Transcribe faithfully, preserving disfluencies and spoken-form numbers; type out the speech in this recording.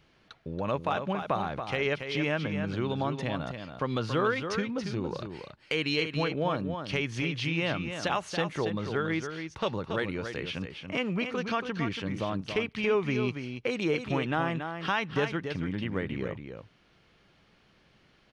one oh five point five K F G M in Missoula, Montana. From Missouri to Missoula. eighty-eight point one K Z G M, South Central Missouri's public radio station. And weekly contributions on K P O V eighty-eight point nine High Desert Community Radio.